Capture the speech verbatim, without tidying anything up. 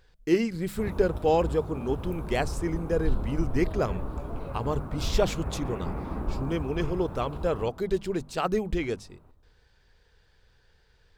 এই রিফিলটার পর যখন নতুন গ্যাস সিলিন্ডারের বিল দেখলাম, আমার বিশ্বাস হচ্ছিল না। শুনে মনে হলো দামটা রকেটে চড়ে চাঁদে উঠে গেছে!